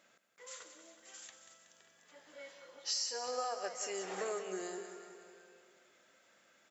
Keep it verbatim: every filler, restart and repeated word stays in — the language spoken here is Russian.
шалава ты ебаная